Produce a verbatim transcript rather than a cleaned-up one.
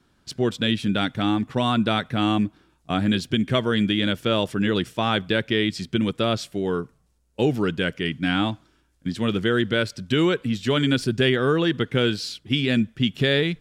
sports nation dot com, Cron dot com, uh, and has been covering the N F L for nearly five decades. He's been with us for over a decade now, and he's one of the very best to do it. He's joining us a day early because he and P K